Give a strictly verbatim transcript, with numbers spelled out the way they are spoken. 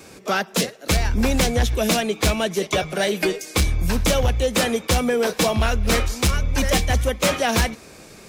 pate. Mina nyash kwa hewa ni kama jet ya private. Vutia wateja ni kama wekwa magnet. Itatachwa teja hadi